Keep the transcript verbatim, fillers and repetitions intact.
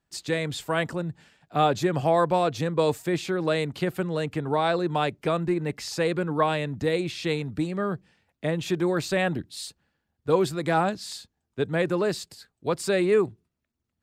It's James Franklin, uh, Jim Harbaugh, Jimbo Fisher, Lane Kiffin, Lincoln Riley, Mike Gundy, Nick Saban, Ryan Day, Shane Beamer, and Shedeur Sanders. Those are the guys that made the list. What say you?